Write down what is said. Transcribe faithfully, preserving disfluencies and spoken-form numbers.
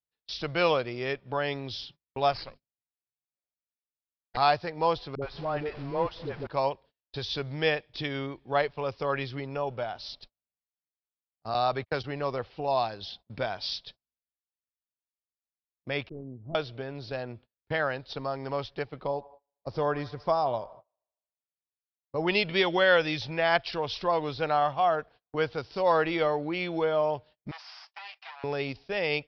stability. It brings blessing. I think most of us find it most difficult to submit to rightful authorities we know best, uh, because we know their flaws best, making husbands and parents among the most difficult authorities to follow. But we need to be aware of these natural struggles in our heart with authority, or we will mistakenly think